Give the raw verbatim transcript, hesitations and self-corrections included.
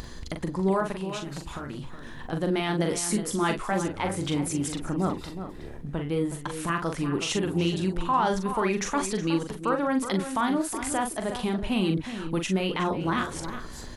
at the glorification of the party, of the man that it suits my present exigencies to promote. But it is a faculty which should have made you pause before you trusted me with the furtherance and final success of a campaign which may outlast